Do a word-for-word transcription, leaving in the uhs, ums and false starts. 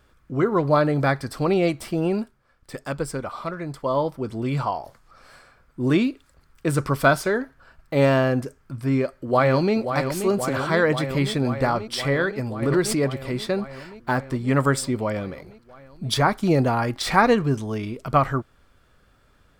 We're rewinding back to twenty eighteen to episode one hundred twelve with Lee Hall. Lee is a professor and the Wyoming, Wyoming Excellence Wyoming, in Higher Wyoming, Education Wyoming, Endowed Wyoming, Chair Wyoming, in Wyoming, Literacy Wyoming, Education Wyoming, at the University of Wyoming. Jackie and I chatted with Lee about her